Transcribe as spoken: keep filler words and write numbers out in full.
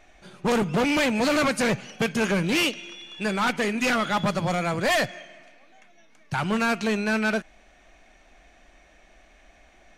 ஒரு பொம்மை முதலமைச்சரை பெற்றிருக்கிற நீ இந்த நாட்டை இந்தியாவை காப்பாற்ற போறாரு அவரு. தமிழ்நாட்டில் என்ன நடக்கும்?